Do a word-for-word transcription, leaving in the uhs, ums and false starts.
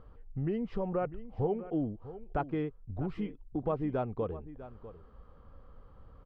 Ming সম্রাট হোং উ তাকে Gushi উপাধি দান করেন।